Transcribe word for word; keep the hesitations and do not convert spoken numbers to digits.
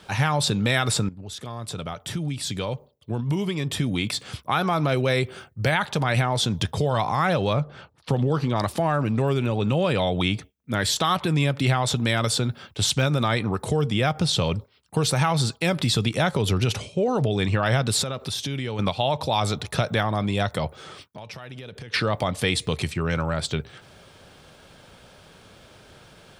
a house in Madison, Wisconsin about two weeks ago. We're moving in two weeks. I'm on my way back to my house in Decorah, Iowa, from working on a farm in northern Illinois all week. And I stopped in the empty house in Madison to spend the night and record the episode. Of course, the house is empty, so the echoes are just horrible in here. I had to set up the studio in the hall closet to cut down on the echo. I'll try to get a picture up on Facebook if you're interested.